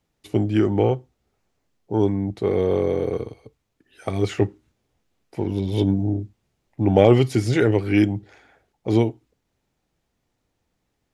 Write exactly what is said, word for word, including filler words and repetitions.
von dir immer. Und äh, ja, ich glaube, so, so ein, normal würdest du jetzt nicht einfach reden. Also,